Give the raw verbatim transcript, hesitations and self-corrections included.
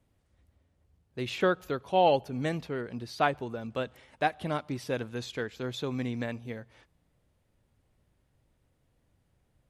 They shirk their call to mentor and disciple them, but that cannot be said of this church. There are so many men here